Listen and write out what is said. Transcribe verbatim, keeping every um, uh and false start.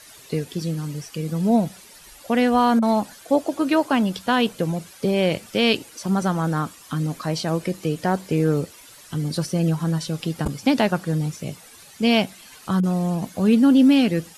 という記事なんですけれども、これはあの広告業界に行きたいって思って、で、様々なあの会社を受けていたっていうあの女性にお話を聞いたんですね、大学よねん生。で、あの、お祈りメールっ